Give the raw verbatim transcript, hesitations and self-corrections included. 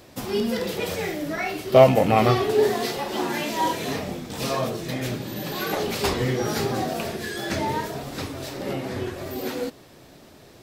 Tää on banana.